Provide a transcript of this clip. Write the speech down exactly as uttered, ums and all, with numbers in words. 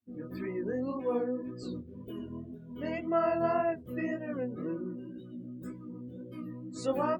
Your three little words make my life bitter and blue. So I